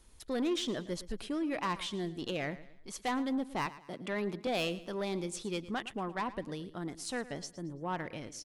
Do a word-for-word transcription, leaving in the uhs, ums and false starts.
Explanation of this peculiar action of the air is found in the fact that during the day the land is heated much more rapidly on its surface than the water is.